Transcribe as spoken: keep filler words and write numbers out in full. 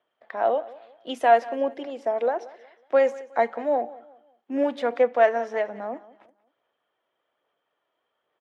mercado y sabes cómo utilizarlas, pues hay como mucho que puedes hacer, ¿no?